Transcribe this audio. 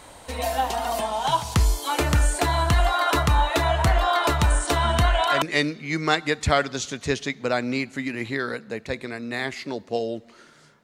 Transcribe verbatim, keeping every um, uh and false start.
And, and you might get tired of the statistic, but I need for you to hear it. They've taken a national poll